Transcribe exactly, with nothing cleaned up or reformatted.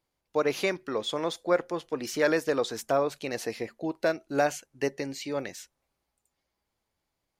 Por ejemplo, son los cuerpos policiales de los estados quienes ejecutan las detenciones.